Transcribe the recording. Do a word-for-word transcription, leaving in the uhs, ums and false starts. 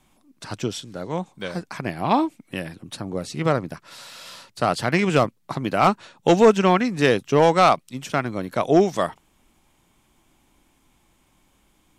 자주 쓴다고 네. 하, 하네요. 예, 좀 참고하시기 바랍니다. 자, 잔액이 부정합니다. overdraw는 이제 draw가 인출하는 거니까 over.